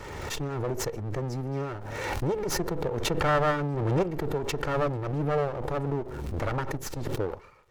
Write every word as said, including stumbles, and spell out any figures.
začíná velice intenzivně a někdy se toto očekávání, nebo někdy toto očekávání nabývalo opravdu dramatických poloh.